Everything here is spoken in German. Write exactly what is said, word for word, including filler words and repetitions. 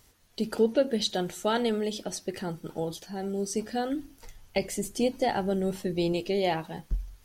Die Gruppe bestand vornehmlich aus bekannten Old-Time-Musikern, existierte aber nur für wenige Jahre.